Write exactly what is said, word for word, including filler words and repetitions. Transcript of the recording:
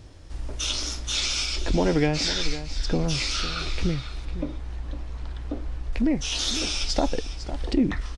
Come on over, guys. Come on over, guys. What's going on? What's going on? Come here. Come here. Come here. Stop it. Stop it. Dude.